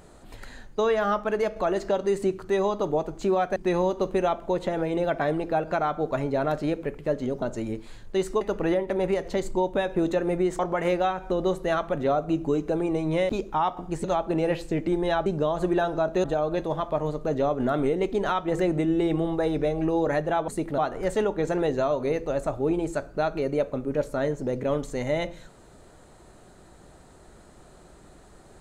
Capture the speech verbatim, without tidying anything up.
तो यहाँ पर यदि आप कॉलेज करते सीखते हो तो बहुत अच्छी बात है हो तो फिर आपको छः महीने का टाइम निकाल कर आपको कहीं जाना चाहिए, प्रैक्टिकल चीज़ों का चाहिए। तो इसको तो प्रेजेंट में भी अच्छा स्कोप है, फ्यूचर में भी और बढ़ेगा। तो दोस्त यहाँ पर जॉब की कोई कमी नहीं है कि आप किसी तो आपके नियरेस्ट सिटी में आप गाँव से बिलोंग करते हो जाओगे तो वहाँ पर हो सकता है जॉब ना मिले, लेकिन आप जैसे दिल्ली, मुंबई, बेंगलोर, हैदराबाद, सिकंदराबाद ऐसे लोकेशन में जाओगे तो ऐसा हो ही नहीं सकता कि यदि आप कंप्यूटर साइंस बैकग्राउंड से हैं